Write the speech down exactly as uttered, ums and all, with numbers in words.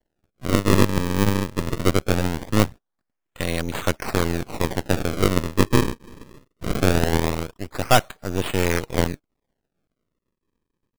המשחק של חטא והוא צחק על זה